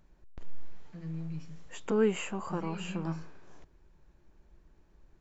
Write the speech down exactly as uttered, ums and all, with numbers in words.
что еще хорошего